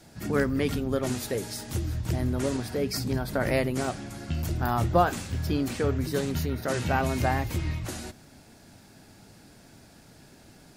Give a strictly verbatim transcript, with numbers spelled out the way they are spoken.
we're making little mistakes, and the little mistakes, you know, start adding up. Uh, but the team showed resiliency and started battling back.